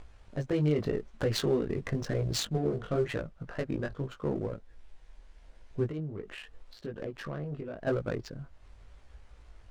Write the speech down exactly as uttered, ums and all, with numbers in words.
As they neared it, they saw that it contained a small enclosure of heavy metal scrollwork, within which stood a triangular elevator.